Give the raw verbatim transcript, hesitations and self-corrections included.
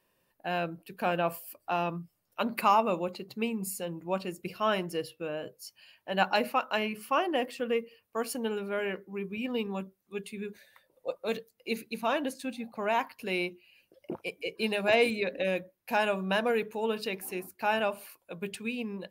um, to kind of um, uncover what it means and what is behind these words. And I, I, fi I find actually personally very revealing what, what you, what, what, if, if I understood you correctly, in a way, uh, kind of memory politics is kind of between